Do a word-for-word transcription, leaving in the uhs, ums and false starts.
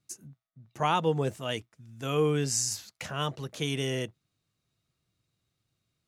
problem with like those complicated